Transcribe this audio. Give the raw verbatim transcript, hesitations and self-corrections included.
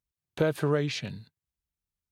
perforation,